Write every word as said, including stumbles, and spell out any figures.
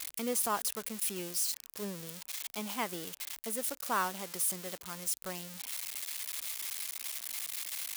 and his thoughts were confused, gloomy, and heavy, as if a cloud had descended upon his brain.